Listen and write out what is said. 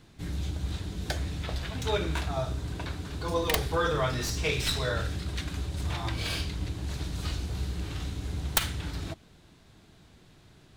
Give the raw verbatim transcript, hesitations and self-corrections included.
Let me go ahead and uh, go a little further on this case where um,